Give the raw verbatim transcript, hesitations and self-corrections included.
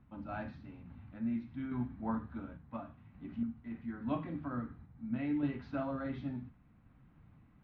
ones I've seen, and these do work good. But if you if you're looking for mainly acceleration,